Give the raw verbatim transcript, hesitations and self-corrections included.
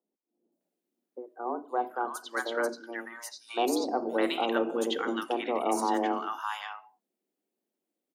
It owns restaurants in various states, many of which are located in Central Ohio.